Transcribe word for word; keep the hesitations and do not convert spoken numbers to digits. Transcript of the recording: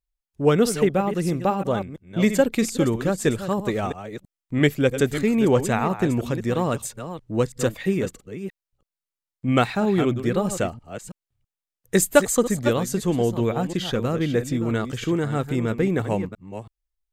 ونصح بعضهم بعضا لترك السلوكات الخاطئة مثل التدخين وتعاطي المخدرات والتفحيط. محاور الدراسة. استقصت الدراسة موضوعات الشباب التي يناقشونها فيما بينهم،